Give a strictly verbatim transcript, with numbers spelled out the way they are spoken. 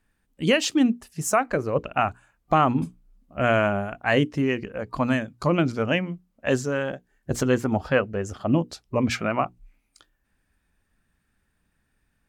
יש מין תפיסה כזאת, אה, פעם אה, הייתי קונה כל מיני דברים איזה, אצל איזה מוכר באיזה חנות, לא משנה מה.